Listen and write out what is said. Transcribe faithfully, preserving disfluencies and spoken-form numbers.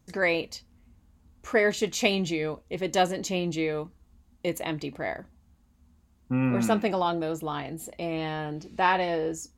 great. Prayer should change you. If it doesn't change you, it's empty prayer. Mm. Or something along those lines. And that is